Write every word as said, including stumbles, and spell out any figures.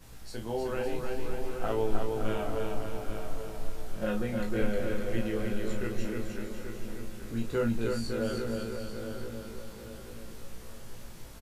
So go already. I will, I will uh, uh, link the video in the description. Return this. Uh,